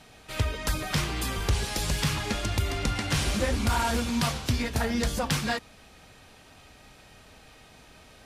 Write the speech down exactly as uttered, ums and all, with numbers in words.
내 마음 앞뒤에 달려서 날